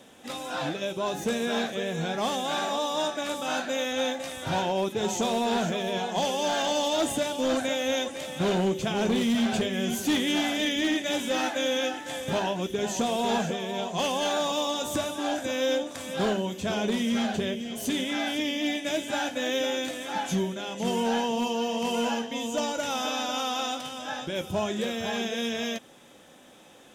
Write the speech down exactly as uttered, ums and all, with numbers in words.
لباس احرام منه پادشاه آسمونه نوکری که سینه زنه پادشاه آسمونه نوکری که سینه زنه جونمو میذارم به پای